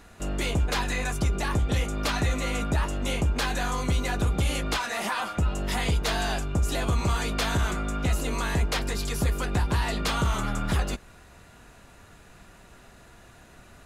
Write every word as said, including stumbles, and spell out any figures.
Рады раскидали, планы мне и так не надо, у меня другие планы. How, hey, да, слева мой дом, я снимаю карточки, свой фотоальбом.